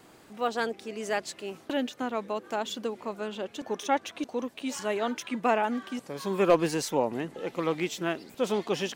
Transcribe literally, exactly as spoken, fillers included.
Błażanki, lizaczki. Ręczna robota, szydełkowe rzeczy. Kurczaczki, kurki, zajączki, baranki. To są wyroby ze słomy ekologiczne. To są koszyczki